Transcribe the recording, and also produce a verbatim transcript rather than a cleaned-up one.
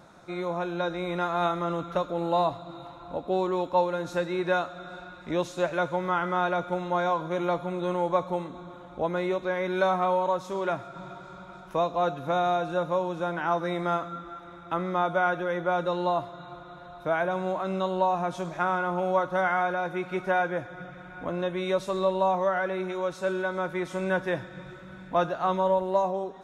أيها الذين آمنوا اتقوا الله وقولوا قولا سديدا يصلح لكم أعمالكم ويغفر لكم ذنوبكم ومن يطع الله ورسوله فقد فاز فوزا عظيما. أما بعد عباد الله، فاعلموا أن الله سبحانه وتعالى في كتابه والنبي صلى الله عليه وسلم في سنته قد أمر الله